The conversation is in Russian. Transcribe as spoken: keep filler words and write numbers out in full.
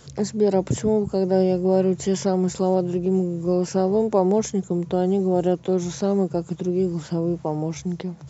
сбер а почему когда я говорю те самые слова другим голосовым помощником то они говорят то же самое как и другие голосовые помощники